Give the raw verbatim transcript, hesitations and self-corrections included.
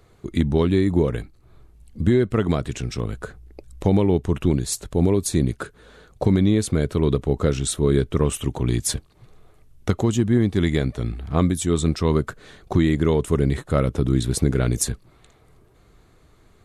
i bolje i gore. Bio je pragmatičan čovek, pomalo oportunist, pomalo cinik, kome nije smetalo da pokaže svoje trostruko lice. Takođe je bio inteligentan, ambiciozan čovek koji je igrao otvorenih karata do izvesne granice.